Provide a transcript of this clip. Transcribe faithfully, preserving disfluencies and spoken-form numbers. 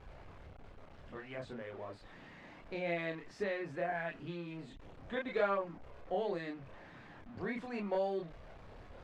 or yesterday it was, and says that he's good to go, all in. Briefly mulled